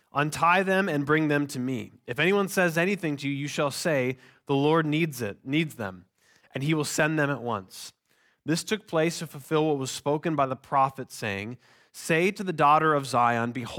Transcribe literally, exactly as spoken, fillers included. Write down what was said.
Untie them and bring them to me. If anyone says anything to you, you shall say, the Lord needs it, needs them, and he will send them at once. This took place to fulfill what was spoken by the prophet, saying, say to the daughter of Zion, behold,